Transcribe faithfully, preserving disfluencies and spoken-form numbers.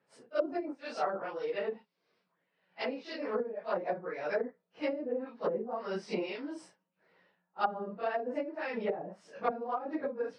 Some things just aren't related. And you shouldn't root at like every other kid who plays on those teams. Um, but at the same time, yes, by the logic of this